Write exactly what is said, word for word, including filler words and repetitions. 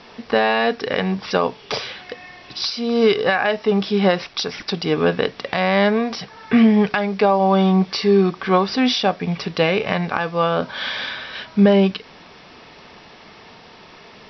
that, and so she I think he has just to deal with it. And I'm going to grocery shopping today, and I will make